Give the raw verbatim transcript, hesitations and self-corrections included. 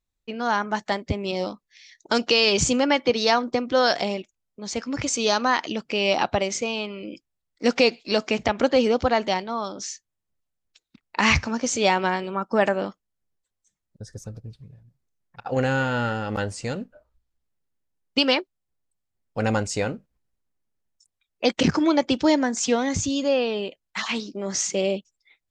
sí nos dan bastante miedo. Aunque sí me metería a un templo, eh, no sé cómo es que se llama, los que aparecen, los que, los que están protegidos por aldeanos. Ah, ¿cómo es que se llama? No me acuerdo. Los que están protegidos. Ah, ¿una mansión? Dime, ¿Una mansión? el que es como una tipo de mansión así de, ay, no sé.